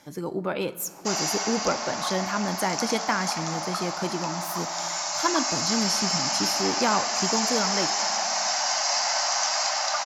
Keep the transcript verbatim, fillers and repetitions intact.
这个 Uber Eats 或者是 Uber 本身，他们在这些大型的这些科技公司，他们本身的系统其实要提供这样类